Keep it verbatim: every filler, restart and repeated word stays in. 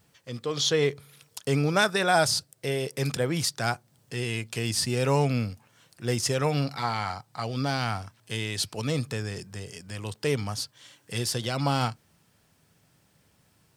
Entonces, en una de las eh, entrevistas eh, que hicieron, le hicieron a, a una eh, exponente de, de, de los temas, eh, se llama